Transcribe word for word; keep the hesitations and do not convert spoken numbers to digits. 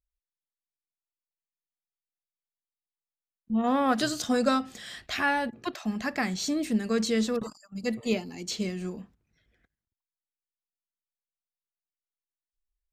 哦，就是从一个他不同、他感兴趣、能够接受的这么一个点来切入。